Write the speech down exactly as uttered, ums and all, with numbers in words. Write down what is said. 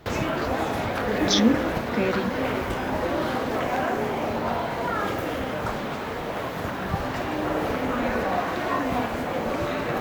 Джим Керри.